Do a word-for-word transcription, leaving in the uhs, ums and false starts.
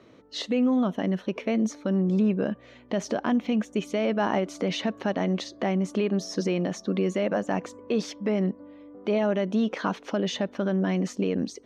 Schwingung, auf eine Frequenz von Liebe, dass du anfängst, dich selber als der Schöpfer dein, deines Lebens zu sehen, dass du dir selber sagst, ich bin der oder die kraftvolle Schöpferin meines Lebens.